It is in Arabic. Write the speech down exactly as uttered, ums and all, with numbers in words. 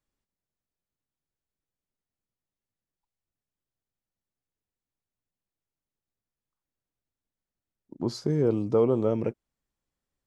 بص، هي الدولة اللي أنا مركز